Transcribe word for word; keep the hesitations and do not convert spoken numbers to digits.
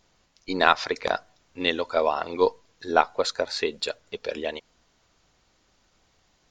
In Africa, nell'Okavango, l'acqua scarseggia e per gli animali